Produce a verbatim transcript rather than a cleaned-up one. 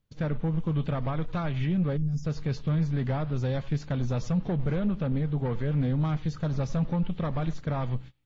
Ministério Público do Trabalho está agindo aí nessas questões ligadas aí à fiscalização, cobrando também do governo aí uma fiscalização contra o trabalho escravo.